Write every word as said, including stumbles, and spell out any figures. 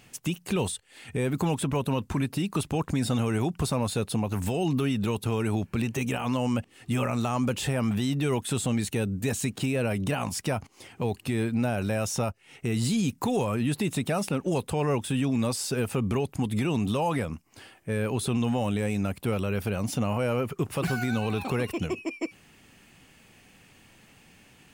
stickloss. Eh, vi kommer också att prata om att politik och sport minsann hör ihop på samma sätt som att våld och idrott hör ihop. Lite grann om Göran Lamberts hemvideor också som vi ska dissekera, granska och eh, närläsa. Eh, J K, justitiekanslern, åtalar också Jonas eh, för brott mot grundlagen. Eh, och som de vanliga inaktuella referenserna. Har jag uppfattat innehållet korrekt nu?